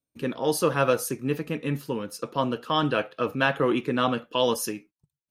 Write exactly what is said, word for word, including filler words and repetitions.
can also have a significant influence upon the conduct of macroeconomic policy.